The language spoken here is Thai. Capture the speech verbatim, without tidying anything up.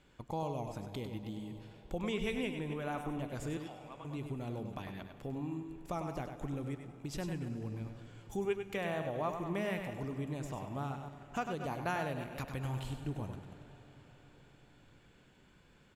แล้วก็ลองสังเกตดีๆผมมีเทคนิคหนึ่งเวลาคุณอยากจะซื้อของแล้วบางทีคุณอารมณ์ไปเนี่ยผมฟังมาจากคุณลวิทย์มิชชั่นเดอะมูนนะคุณวิทย์แกบอกว่าคุณแม่ของคุณลวิทย์เนี่ยสอนว่าถ้าเกิดอยากได้อะไรเนี่ยกลับไปลองคิดดูก่อน